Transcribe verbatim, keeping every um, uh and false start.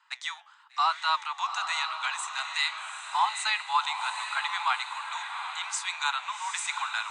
ಆದಾಗ್ಯೂ ಆತ ಪ್ರಬುದ್ಧತೆಯನ್ನು ಗಳಿಸಿದಂತೆ on side bowling ಅನ್ನು ಕಡಿಮೆ ಮಾಡಿಕೊಂಡು ಇನ್ ಸ್ವಿಂಗರ್ ಅನ್ನು ರೂಢಿಸಿಕೊಂಡರು.